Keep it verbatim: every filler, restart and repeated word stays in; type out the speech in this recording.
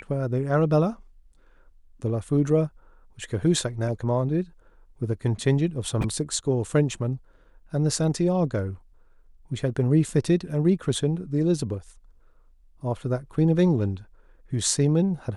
were the Arabella, the La Foudre, which Cahusac now commanded, with a contingent of some six score Frenchmen, and the Santiago, which had been refitted and rechristened the Elizabeth, after that Queen of England, whose seamen had